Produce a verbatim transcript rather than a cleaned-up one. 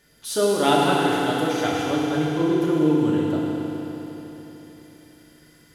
उत्सव राधा कृष्णाचो शाश्वत आनी पवित्र मोग मनयता.